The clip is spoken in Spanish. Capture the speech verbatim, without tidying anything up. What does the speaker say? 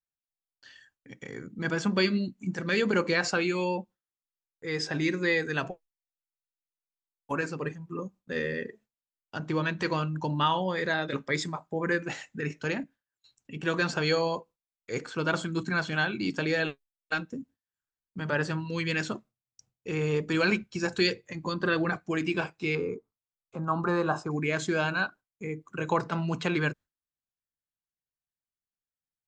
Eh, me parece un país intermedio, pero que ha sabido eh, salir de, de la pobreza, por ejemplo. De- antiguamente con, con Mao era de los países más pobres de, de la historia y creo que han sabido explotar su industria nacional y salir adelante. Me parece muy bien eso. Eh, pero igual quizás estoy en contra de algunas políticas que en nombre de la seguridad ciudadana eh, recortan muchas libertades.